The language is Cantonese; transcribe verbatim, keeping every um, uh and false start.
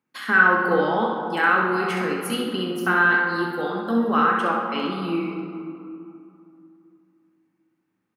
效果也會隨之變化，以廣東話作比喻